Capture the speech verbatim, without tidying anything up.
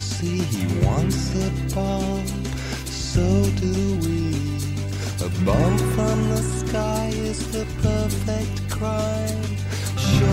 See, he wants a ball, so do we. A ball from the sky is the perfect crime.